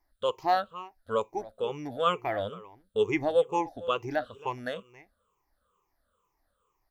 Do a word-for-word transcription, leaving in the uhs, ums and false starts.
তথা প্ৰকোপ কম নোহোৱাৰ কাৰণ অভিভাৱকৰ সোপাঢিলা শাসন নে